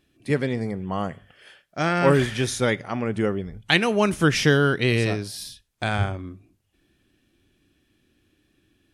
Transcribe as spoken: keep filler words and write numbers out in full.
Do you have anything in mind? Uh, or is it just like, I'm going to do everything? I know one for sure is... Um,